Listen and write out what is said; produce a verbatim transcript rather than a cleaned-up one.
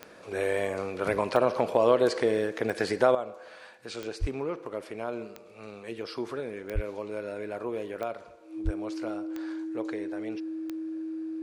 de, de reencontrarnos con jugadores que, que necesitaban esos estímulos, porque al final mmm, ellos sufren, y ver el gol de David Larrubia y llorar demuestra lo que también